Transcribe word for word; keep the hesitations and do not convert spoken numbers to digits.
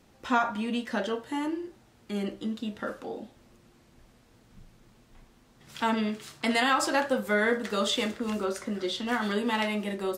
Pop Beauty Cudgel Pen in Inky Purple. Um, and then I also got the Verb Ghost Shampoo and Ghost Conditioner. I'm really mad I didn't get a Ghost